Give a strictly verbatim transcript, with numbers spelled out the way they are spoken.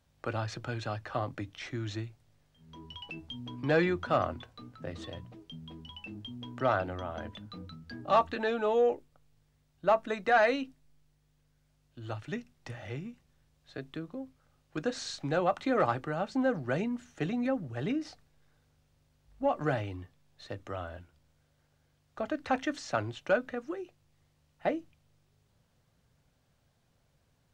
But I suppose I can't be choosy. No, you can't, they said. Brian arrived. Afternoon, all. Lovely day. Lovely day, said Dougal, with the snow up to your eyebrows and the rain filling your wellies? What rain? Said Brian. Got a touch of sunstroke, have we? Hey?